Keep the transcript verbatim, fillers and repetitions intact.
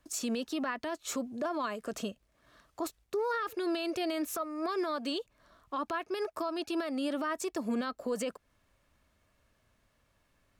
छिमेकीबाट क्षुब्ध भएको थिएँ। कस्तो आफ्नो मेन्टेनेन्ससम्म नदिई अपार्टमेन्ट कमिटीमा निर्वाचित हुन खोजेको।